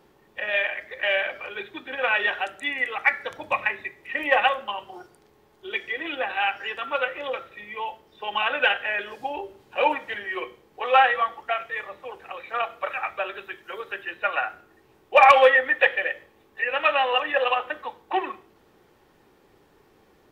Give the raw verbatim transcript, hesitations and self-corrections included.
laisku diriraya haddii lacagta ku baxaysa keliya hal maamul la gelin lahaa ciidamada in la siiyo Soomaalida ee lagu hawlgeliyo wallahi baan ku dhaartay rasuulka al-shabaab barqad baa laga soo laga soo jeesan lahaa waxa weeye mid kale ciidamada laba iyo labaatan kun